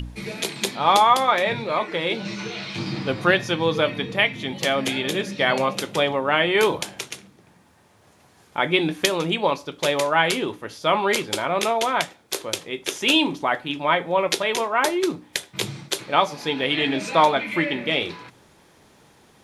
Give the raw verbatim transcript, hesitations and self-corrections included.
Oh, and okay. The principles of detection tell me that this guy wants to play with Ryu. I get the feeling he wants to play with Ryu for some reason. I don't know why, but it seems like he might want to play with Ryu. It also seemed that he didn't install that freaking game.